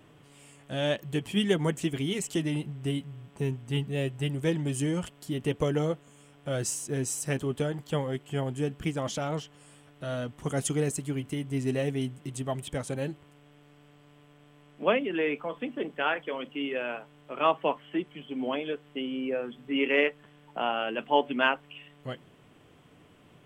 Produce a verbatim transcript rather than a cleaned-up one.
Euh, depuis le mois de février, est-ce qu'il y a des, des, des, des, des nouvelles mesures qui n'étaient pas là euh, cet automne, qui ont, qui ont dû être prises en charge euh, pour assurer la sécurité des élèves et, et du membre du personnel? Oui, les consignes sanitaires qui ont été euh, renforcées plus ou moins, là, c'est, euh, je dirais, euh, le port du masque. Oui.